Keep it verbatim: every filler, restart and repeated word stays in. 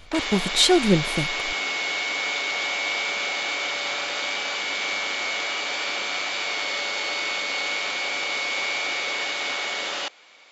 What will the children think?